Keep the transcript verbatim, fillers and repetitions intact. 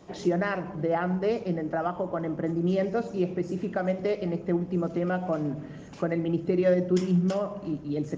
accionar de ANDE en el trabajo con emprendimientos y específicamente en este último tema con, con el Ministerio de Turismo y, y el sector.